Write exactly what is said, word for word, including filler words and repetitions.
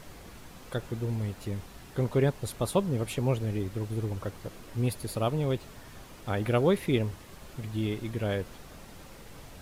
Как вы думаете, конкурентоспособны? Вообще можно ли друг с другом как-то вместе сравнивать а, игровой фильм, где играет